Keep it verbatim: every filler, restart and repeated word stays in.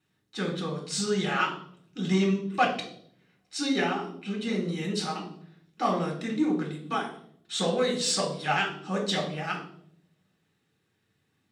叫做枝芽 limb bud， 枝芽逐渐延长，到了第六个礼拜，所谓手芽和脚芽。